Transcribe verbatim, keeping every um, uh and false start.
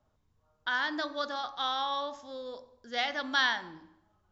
And what of that man?